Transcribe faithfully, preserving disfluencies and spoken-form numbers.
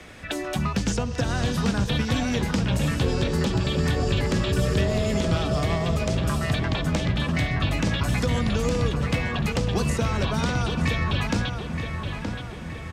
Sometimes when I feel pain in my heart, I don't know what's all about.